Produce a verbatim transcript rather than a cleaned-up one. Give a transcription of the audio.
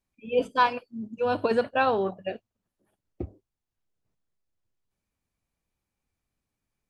E sai de uma coisa para outra.